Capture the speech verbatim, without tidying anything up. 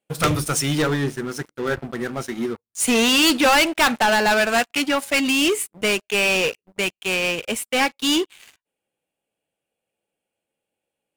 gustando esta silla, oye, se me hace que te voy a acompañar más seguido. Sí, yo encantada, la verdad que yo feliz de que, de que esté aquí.